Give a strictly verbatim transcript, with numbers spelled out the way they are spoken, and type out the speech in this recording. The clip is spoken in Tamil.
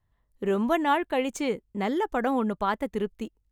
ரொம்ப நாள் கழிச்சு நல்ல படம் ஒன்னு பார்த்த திருப்தி.